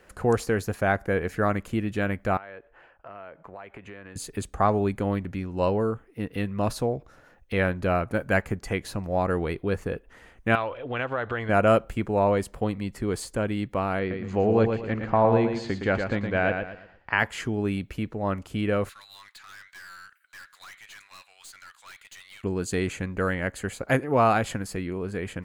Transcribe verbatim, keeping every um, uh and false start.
Of course, there's the fact that if you're on a ketogenic diet, uh, glycogen is, is probably going to be lower in, in muscle, and uh, that, that could take some water weight with it. Now, whenever I bring that up, people always point me to a study by Volek and colleagues suggesting that actually people on keto for a long time, their, their glycogen levels and their glycogen utilization during exercise, well, I shouldn't say utilization,